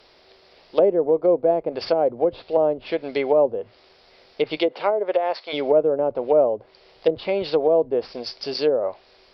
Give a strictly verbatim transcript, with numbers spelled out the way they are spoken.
Later, we'll go back and decide which spline shouldn't be welded. If you get tired of it asking you whether or not to weld, then change the weld distance to zero.